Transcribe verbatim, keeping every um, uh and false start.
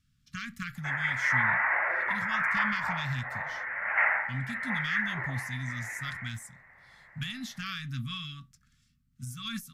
Steintacken der Maschine. Und ich wollte kein machen, wer heckisch. Und man gibt in dem anderen Pustig, ist das Sachmesser. Wenn steht der Wort, so ist